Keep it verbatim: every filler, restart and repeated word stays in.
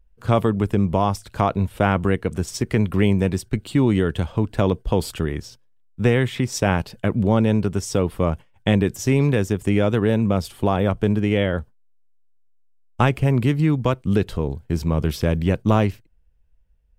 covered with embossed cotton fabric of the sickened green that is peculiar to hotel upholsteries. There she sat at one end of the sofa, and it seemed as if the other end must fly up into the air. "I can give you but little," his mother said, "yet life